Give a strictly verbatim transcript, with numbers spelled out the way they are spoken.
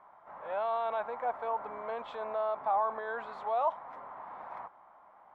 And I think I failed to mention uh, power mirrors as well.